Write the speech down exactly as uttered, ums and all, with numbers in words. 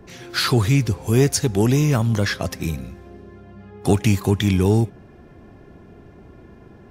শহীদ হয়েছে বলে আমরা স্বাধীন। কোটি কোটি লোক